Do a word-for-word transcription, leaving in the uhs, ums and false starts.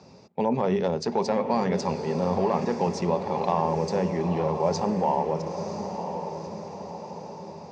我諗喺誒即係國際關係嘅層面啦，好難一個字話強硬或者係軟弱或者親華或者。